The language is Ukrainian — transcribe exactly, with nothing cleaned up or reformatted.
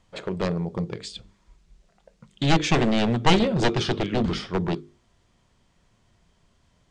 в даному контексті. І якщо він її не дає за те, що ти любиш робити,